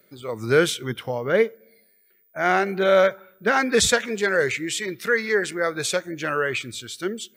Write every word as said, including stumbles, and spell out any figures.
of this with Huawei. And uh, then the second generation. You see, in three years, we have the second generation systems.